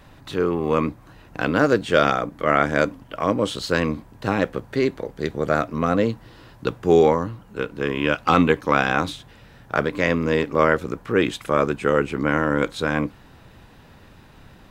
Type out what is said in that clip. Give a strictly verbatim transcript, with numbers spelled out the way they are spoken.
to um, another job where I had almost the same type of people, people without money, the poor, the, the uh, underclass. I became the lawyer for the priest, Father George Romero at San